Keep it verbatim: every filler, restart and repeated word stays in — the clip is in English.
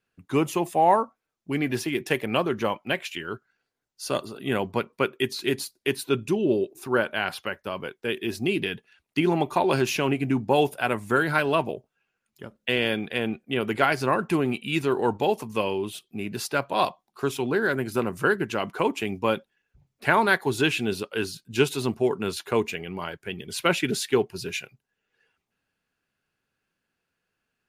good so far. We need to see it take another jump next year. So, you know, but but it's it's it's the dual threat aspect of it that is needed. Dylan McCullough has shown he can do both at a very high level. Yep. And, and you know, the guys that aren't doing either or both of those need to step up. Chris O'Leary, I think, has done a very good job coaching, but talent acquisition is is just as important as coaching, in my opinion, especially at a skill position.